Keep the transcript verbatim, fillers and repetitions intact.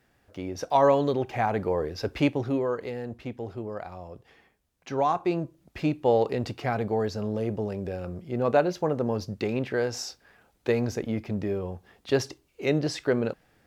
Our own little categories of people who are in, people who are out. Dropping people into categories and labeling them, you know, that is one of the most dangerous things that you can do. Just indiscriminate.